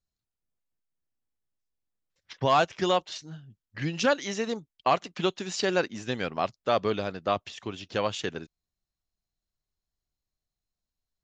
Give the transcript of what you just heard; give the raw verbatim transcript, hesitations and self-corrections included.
Fight Club dışında güncel izlediğim artık plot twist şeyler izlemiyorum. Artık daha böyle hani daha psikolojik yavaş şeyler